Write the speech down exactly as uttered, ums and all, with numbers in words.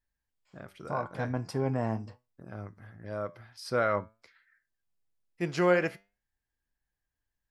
after that. All coming to an end. Yep, yep. So enjoy it if